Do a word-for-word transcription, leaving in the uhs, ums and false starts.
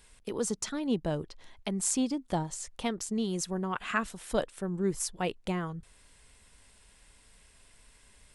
It was a tiny boat, and seated thus, Kemp's knees were not half a foot from Ruth's white gown.